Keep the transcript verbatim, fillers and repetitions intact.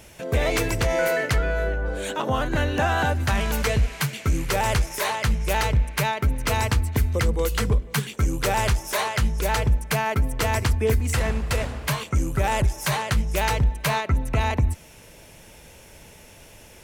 Where you there? I wanna love you. Fine girl, you got it, got it, got it, got it. You got it, got it, got it, got it. Baby, sempe. You got it, got it, got it, got it.